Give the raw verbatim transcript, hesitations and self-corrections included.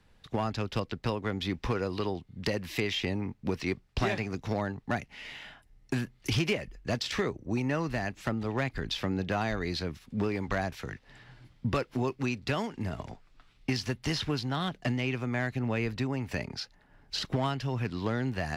Squanto taught the Pilgrims you put a little dead fish in with the planting yeah. the corn. Right. He did. That's true. We know that from the records, from the diaries of William Bradford. But what we don't know is that this was not a Native American way of doing things. Squanto had learned that